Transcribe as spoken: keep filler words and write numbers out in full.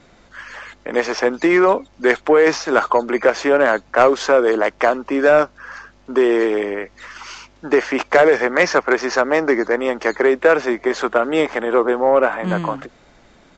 en ese sentido. Después las complicaciones a causa de la cantidad de, de fiscales de mesas precisamente que tenían que acreditarse, y que eso también generó demoras en mm. la constitución.